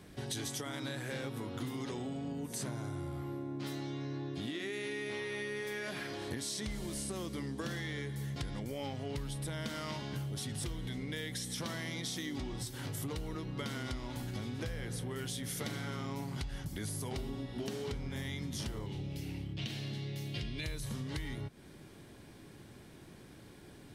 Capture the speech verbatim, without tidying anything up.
just trying to have a good old time. Yeah, and she was southern bred in a one-horse town. When she took the next train, she was Florida bound, and that's where she found this old boy named Joe. And as for me,